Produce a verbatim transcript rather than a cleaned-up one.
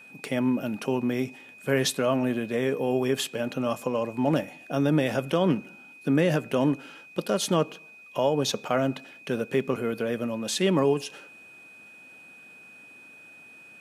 came and told me very strongly today, oh, we've spent an awful lot of money. And they may have done. They may have done, but that's not always apparent to the people who are driving on the same roads